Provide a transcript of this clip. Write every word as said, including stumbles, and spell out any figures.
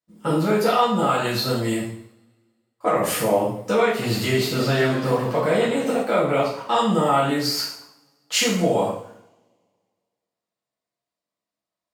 Называется анализ самим. Хорошо, давайте здесь назовем тоже, пока я не это как раз. Анализ чего?